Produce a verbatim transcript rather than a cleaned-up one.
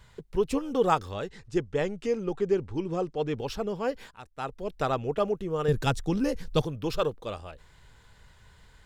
প্রচণ্ড রাগ হয় যে ব্যাঙ্কের লোকেদের ভুলভাল পদে বসানো হয় আর তারপর তারা মোটামুটি মানের কাজ করলে তখন দোষারোপ করা হয়।